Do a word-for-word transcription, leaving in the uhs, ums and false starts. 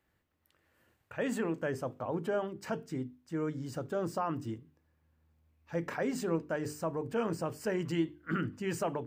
啟示錄第十九章七節至到二十章三節，係啟示錄第十六章十四節至十六